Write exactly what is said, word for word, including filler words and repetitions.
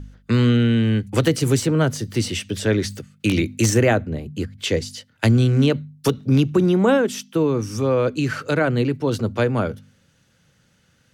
м- вот эти восемнадцать тысяч специалистов, или изрядная их часть, они не, вот не понимают, что в их рано или поздно поймают?